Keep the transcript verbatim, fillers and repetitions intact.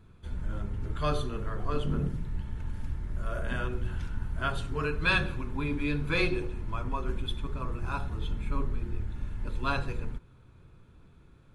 and the cousin and her husband, uh, and asked what it meant. Would we be invaded? My mother just took out an atlas and showed me the Atlantic.